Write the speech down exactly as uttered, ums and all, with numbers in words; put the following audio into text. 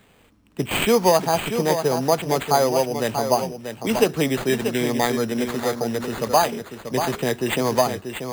Ketsuva has to connect to a much, much higher level than Havai. We said previously at the beginning of Maimer that Missus Echel, Missus Havai, Missus connected to Shem Havai.